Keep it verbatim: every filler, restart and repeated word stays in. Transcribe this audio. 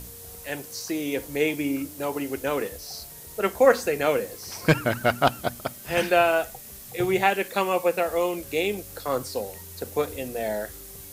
and see if maybe nobody would notice. But of course they noticed. And uh, we had to come up with our own game console to put in there.